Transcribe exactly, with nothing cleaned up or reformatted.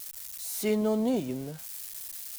synonym